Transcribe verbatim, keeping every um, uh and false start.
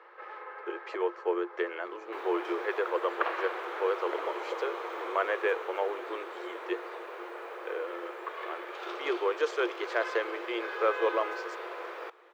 böyle pivot forvet denilen uzun boylu hedef adam olacak bir forvet alınmamıştı. Mane de ona uygun değildi. Ee, yani işte bir yıl boyunca söyledik, geçen sene Münih'in biraz zorlanması